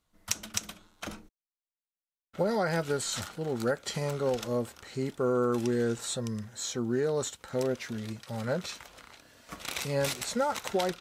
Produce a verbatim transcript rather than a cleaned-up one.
Well, I have this little rectangle of paper with some surrealist poetry on it. And it's not quite